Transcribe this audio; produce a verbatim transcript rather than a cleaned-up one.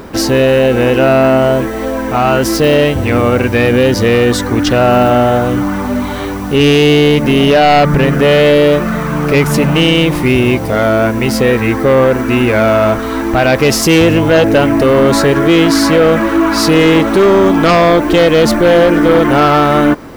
Perseverar, al Señor debes escuchar y de aprender qué significa misericordia, para qué sirve tanto servicio si tú no quieres perdonar.